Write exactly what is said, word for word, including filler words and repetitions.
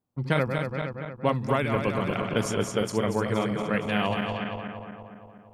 I'm kind of, well, I'm writing a book on that. That's, that's, that's what I'm working on right now.